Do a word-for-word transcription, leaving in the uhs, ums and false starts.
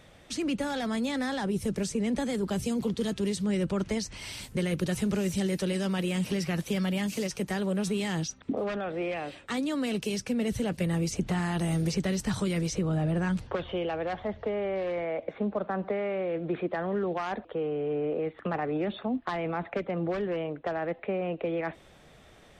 Hemos invitado a la mañana a la vicepresidenta de Educación, Cultura, Turismo y Deportes de la Diputación Provincial de Toledo, a María Ángeles García. María Ángeles, ¿qué tal? Buenos días. Muy buenos días. Año Mel, que es que merece la pena visitar visitar esta joya visigoda, ¿verdad? Pues sí, la verdad es que es importante visitar un lugar que es maravilloso, además que te envuelve cada vez que, que llegas